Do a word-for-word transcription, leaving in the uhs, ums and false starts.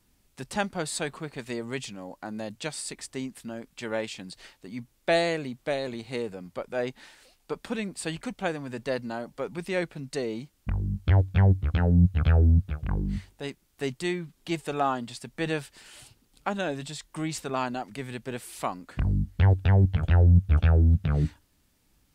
The tempo's so quick of the original, and they're just sixteenth note durations that you barely, barely hear them. But they, but putting so you could play them with a dead note, but with the open D, they they do give the line just a bit of, I don't know, they just grease the line up, give it a bit of funk.